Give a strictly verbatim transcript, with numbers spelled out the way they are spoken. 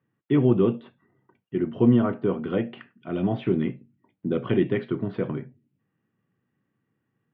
Hérodote est le premier acteur grec à la mentionner, d'après les textes conservés.